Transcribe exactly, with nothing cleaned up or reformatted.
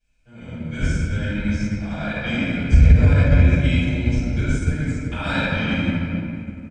This thing's I D.